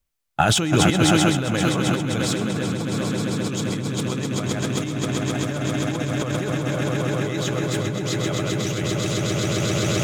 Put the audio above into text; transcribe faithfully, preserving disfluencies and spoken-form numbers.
¿Has oído bien? Soy la mejor versión de tus sentimientos. Pueden pagar aquí. Eso es música para tus sueños.